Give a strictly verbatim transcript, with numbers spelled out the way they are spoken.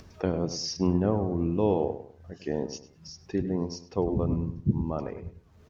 There's no law against stealing stolen money.